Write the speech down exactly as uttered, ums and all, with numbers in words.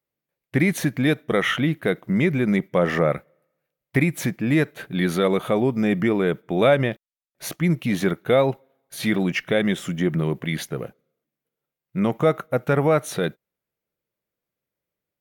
Тридцать лет прошли, как медленный пожар. Тридцать лет лизало холодное белое пламя спинки зеркал с ярлычками судебного пристава. Но как оторваться от